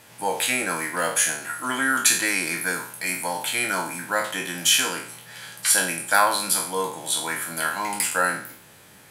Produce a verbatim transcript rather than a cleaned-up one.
Volcano eruption. Earlier today, a, vo a volcano erupted in Chile, sending thousands of locals away from their homes,